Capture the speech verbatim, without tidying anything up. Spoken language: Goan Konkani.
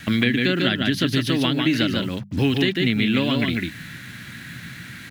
आंबेडकर राज्यसभेचो वांगडी जालो, भोवतेक नेमिल्लो वांगडी.